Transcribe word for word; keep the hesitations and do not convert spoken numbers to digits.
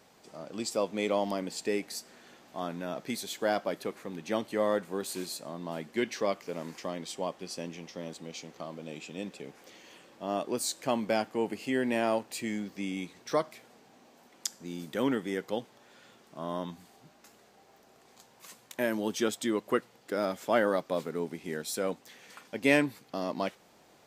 Uh, at least I've made all my mistakes on uh, a piece of scrap I took from the junkyard versus on my good truck that I'm trying to swap this engine transmission combination into. Uh, let's come back over here now to the truck, the donor vehicle, um, and we'll just do a quick uh, fire up of it over here. So again, uh, my